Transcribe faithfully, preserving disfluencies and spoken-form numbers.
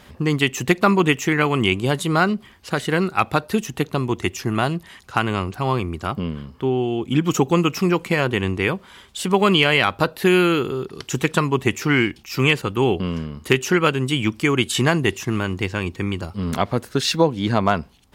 근데 이제 주택담보대출이라고는 얘기하지만 사실은 아파트 주택담보대출만 가능한 상황입니다. 음. 또 일부 조건도 충족해야 되는데요. 십억 원 이하의 아파트 주택담보대출 중에서도 음. 대출받은 지 육 개월이 지난 대출만 대상이 됩니다. 음, 아파트도 십억 이하만.